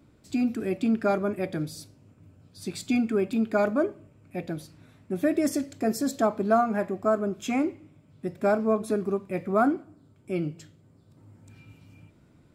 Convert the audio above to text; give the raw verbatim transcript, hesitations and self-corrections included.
sixteen to eighteen carbon atoms. sixteen to eighteen carbon atoms. The fatty acid consists of a long hydrocarbon chain with carboxyl group at one end.